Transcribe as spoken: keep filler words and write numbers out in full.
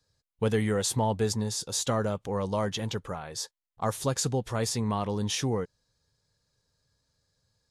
Whether you're a small business, a startup, or a large enterprise, our flexible pricing model ensures